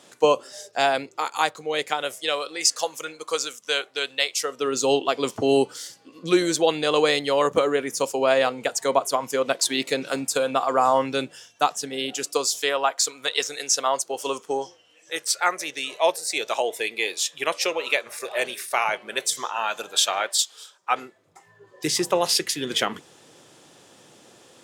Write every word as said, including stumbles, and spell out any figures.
But um, I, I come away kind of, you know, at least confident because of the, the nature of the result. Like Liverpool lose one nil away in Europe at a really tough away and get to go back to Anfield next week and, and turn that around. And that to me just does feel like something that isn't insurmountable for Liverpool. It's, Andy, the oddity of the whole thing is you're not sure what you're getting for any five minutes from either of the sides. And this is the last sixteen of the Champions